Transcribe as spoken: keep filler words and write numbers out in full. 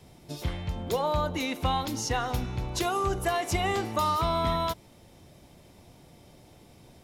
我的方向就在前方。